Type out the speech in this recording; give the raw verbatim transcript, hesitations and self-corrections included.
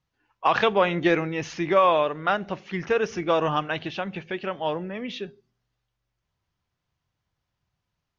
آخه با این گرونی سیگار من تا فیلتر سیگار رو هم نکشم که فکرم آروم نمیشه.